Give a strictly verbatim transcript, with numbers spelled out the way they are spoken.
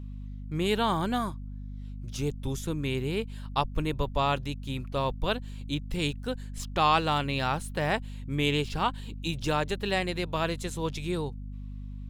में र्‌हान आं जे तुस मेरे अपने बपार दी कीमता उप्पर इत्थै इक स्टाल लाने आस्तै मेरे शा इजाज़त लैने दे बारे च सोचगेओ।